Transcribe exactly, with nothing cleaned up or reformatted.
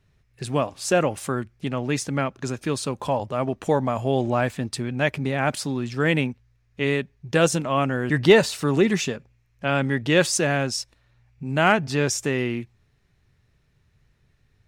as well. Settle for, you know, least amount because I feel so called. I will pour my whole life into it. And that can be absolutely draining. It doesn't honor your gifts for leadership. Um, your gifts as not just a